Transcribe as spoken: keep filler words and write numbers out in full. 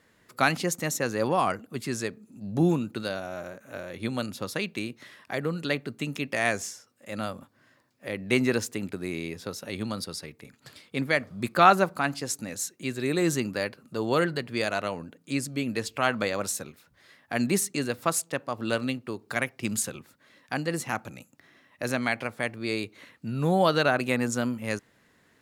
Consciousness has evolved, which is a boon to the uh, human society. I don't like to think it as, you know, a dangerous thing to the society, human society. In fact, because of consciousness, is realizing that the world that we are around is being destroyed by ourselves. And this is the first step of learning to correct himself. And that is happening. As a matter of fact, we no other organism has